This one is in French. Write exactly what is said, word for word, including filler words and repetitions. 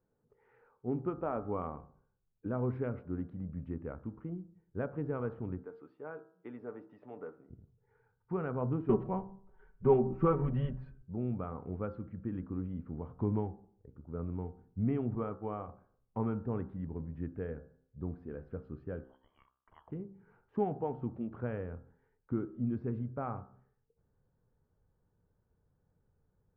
On ne peut pas avoir la recherche de l'équilibre budgétaire à tout prix, la préservation de l'état social et les investissements d'avenir. Vous pouvez en avoir deux sur trois. Donc, soit vous dites, bon, ben, on va s'occuper de l'écologie, il faut voir comment avec le gouvernement, mais on veut avoir en même temps l'équilibre budgétaire, donc c'est la sphère sociale. Okay. Soit on pense au contraire qu'il ne s'agit pas